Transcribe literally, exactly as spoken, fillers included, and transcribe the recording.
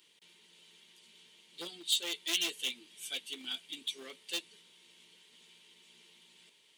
"Don't say anything," Fatima interrupted.